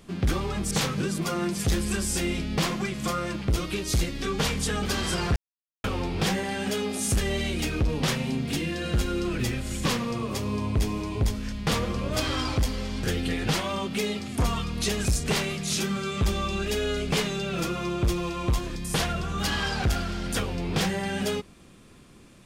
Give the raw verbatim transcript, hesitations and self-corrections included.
Going to others' minds just to see what we find. Look at shit through each other's eyes. Don't let them say you ain't beautiful. Oh, they can all get fucked, just stay true to you. So uh, don't let them